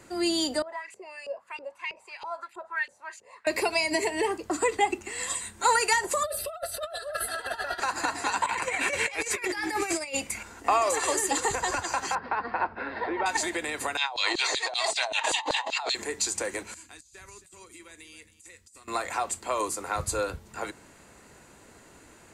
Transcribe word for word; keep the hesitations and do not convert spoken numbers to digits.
We go back to from the taxi, all the paparazzi were coming and like, we're like, oh my god, phones, phones, phones. It forgot that we're late. Oh. You've actually been here for an hour. You just been downstairs having pictures taken. Has Cheryl taught you any tips on like how to pose and how to have